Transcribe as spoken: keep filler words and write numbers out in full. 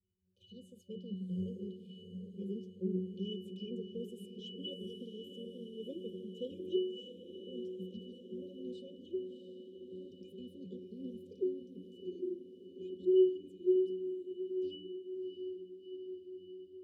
Dieses wird ihm verlegen. Wir sind, oh, ja, jetzt kein so großes Spiel, wir sind, wir sind, wir sind T N T und es ist einfach wunderschön hier. Das Ganze mit ihm anders drin und mit ihm. Ein Engel ganz rund.